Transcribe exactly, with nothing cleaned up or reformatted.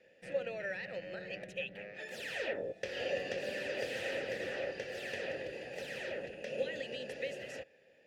That's one order I don't mind taking. Wiley means business.